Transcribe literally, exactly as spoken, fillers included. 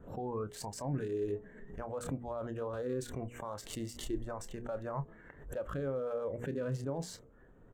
pro tous ensemble et, et on voit ce qu'on pourrait améliorer, ce, qu'on, enfin, ce, qui, ce qui est bien, ce qui est pas bien. Et après, euh, on fait des résidences.